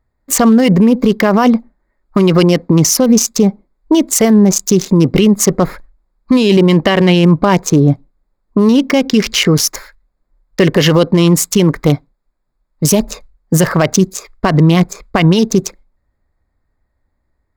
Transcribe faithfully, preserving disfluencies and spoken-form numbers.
Со мной Дмитрий Коваль. У него нет ни совести, ни ценностей, ни принципов, ни элементарной эмпатии. Никаких чувств. Только животные инстинкты. Взять, захватить, подмять, пометить.